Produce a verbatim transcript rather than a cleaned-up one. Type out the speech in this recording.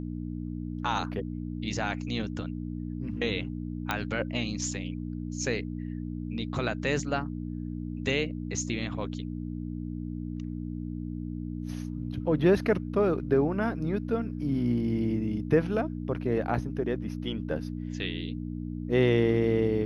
A. Okay. Isaac Newton. Uh-huh. B. Albert Einstein. C. Nikola Tesla. D. Stephen Hawking. O yo descarto de una Newton y Tesla porque hacen teorías distintas. Sí. Eh,